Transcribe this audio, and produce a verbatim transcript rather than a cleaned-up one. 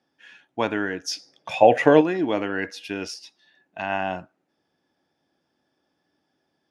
whether it's culturally, whether it's just uh,